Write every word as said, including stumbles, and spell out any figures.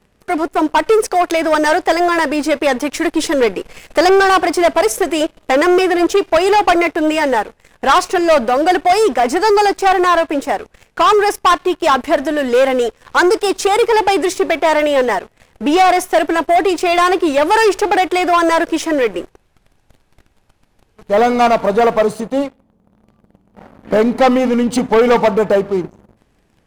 ప్రభుత్వం పట్టించుకోవట్లేదు అన్నారు తెలంగాణ బీజేపీ అధ్యక్షుడు కిషన్ రెడ్డి. తెలంగాణ ప్రజల పరిస్థితి పెనం మీద నుంచి పొయ్యిలో పడినట్టుంది అన్నారు. రాష్ట్రంలో దొంగలు పోయి గజ దొంగలు వచ్చారని ఆరోపించారు. కాంగ్రెస్ పార్టీకి అభ్యర్థులు లేరని, అందుకే చేరికలపై దృష్టి పెట్టారని అన్నారు. బీఆర్ఎస్ తరపున పోటీ చేయడానికి ఎవరూ ఇష్టపడట్లేదు అన్నారు కిషన్ రెడ్డి. తెలంగాణ ప్రజల పరిస్థితి పెంక మీద నుంచి పొయ్యిలో పడ్డట్టు అయిపోయింది.